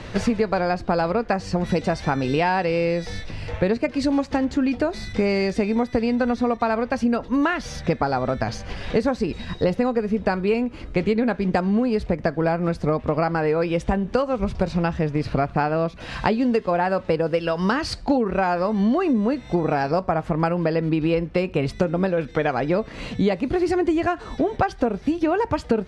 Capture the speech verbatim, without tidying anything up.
Sitio para las palabrotas, son fechas familiares, pero es que aquí somos tan chulitos que seguimos teniendo no solo palabrotas, sino más que palabrotas. Eso sí, les tengo que decir también que tiene una pinta muy espectacular nuestro programa de hoy. Están todos los personajes disfrazados, hay un decorado pero de lo más currado, muy muy currado, para formar un Belén viviente, que esto no me lo esperaba yo. Y aquí precisamente llega un pastorcillo. Hola, pastorcillo.